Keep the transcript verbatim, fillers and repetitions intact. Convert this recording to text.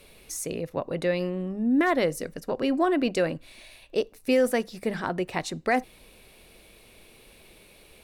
see if what we're doing matters, or if it's what we want to be doing. It feels like you can hardly catch a breath.